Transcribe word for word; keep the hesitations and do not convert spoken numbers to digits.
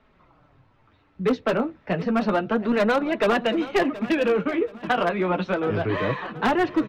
Ves, però, que ens hem assabentat d'una nòvia que va tenir el Pedro Ruiz a Ràdio Barcelona. Ara escoltem